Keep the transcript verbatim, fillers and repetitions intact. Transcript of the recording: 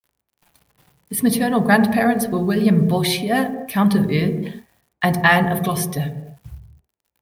His maternal grandparents were William Bourchier, Count of Eu, and Anne of Gloucester.